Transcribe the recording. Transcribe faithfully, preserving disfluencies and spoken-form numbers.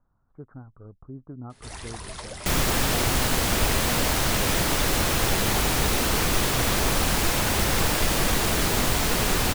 Mister Trapper, please do not persuade yourself.